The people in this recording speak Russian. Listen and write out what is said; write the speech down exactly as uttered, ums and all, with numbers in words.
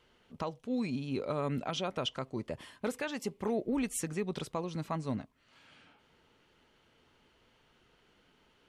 толпу и э, ажиотаж какой-то. Расскажите про улицы, где будут расположены фан-зоны.